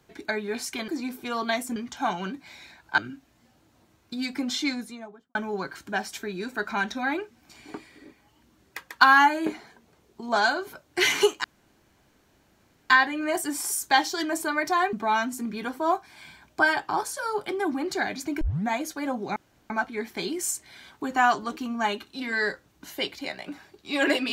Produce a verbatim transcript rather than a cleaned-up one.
or your skin because you feel nice and in tone. Um, you can choose, you know, which one will work the best for you for contouring. I love adding this, especially in the summertime, bronzed and beautiful, but also in the winter. I just think it's a nice way to warm up your face without looking like you're fake tanning. You know what I mean?